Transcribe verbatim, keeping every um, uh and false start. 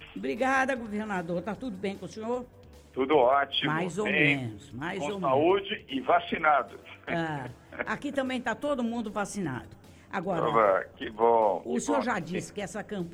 Obrigada, governador. Tá tudo bem com o senhor? Tudo ótimo. Mais ou bem, menos, mais ou menos. Com saúde e vacinado. Ah, aqui também tá todo mundo vacinado. Agora, que bom. O que senhor bom. já disse que essa campanha